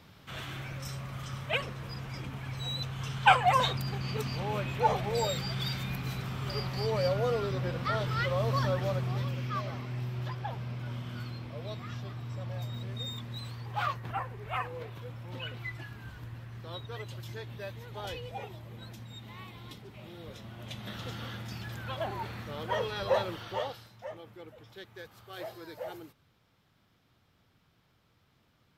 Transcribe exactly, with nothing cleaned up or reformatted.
boy, good boy. Good boy. I want a little bit of punch, but I also want to keep the cow. I want the sheep to come out to me. Good boy, good boy. So I've got to protect that space. Good boy. So I'm not allowed to let them cross, and I've got to protect that space where they're coming.